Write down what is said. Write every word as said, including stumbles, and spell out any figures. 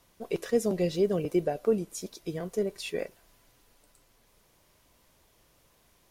est très engagé dans les débats politiques et intellectuels.